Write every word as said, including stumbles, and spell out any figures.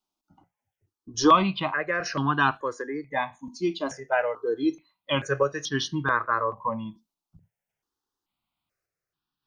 جایی که اگر شما در فاصله ده فوتی کسی قرار دارید ارتباط چشمی برقرار کنید.